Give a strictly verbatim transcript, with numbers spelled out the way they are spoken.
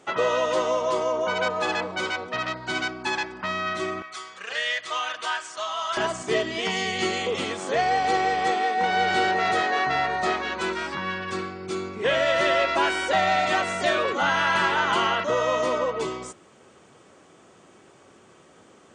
Recordo as horas felizes que passei a seu lado.